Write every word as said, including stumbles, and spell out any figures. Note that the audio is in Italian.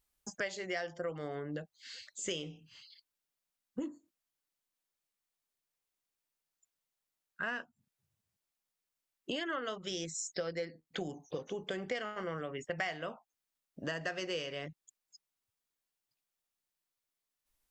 specie di altro mondo. Sì. Ah, io non l'ho visto del tutto, tutto intero non l'ho visto. È bello? Da, da vedere?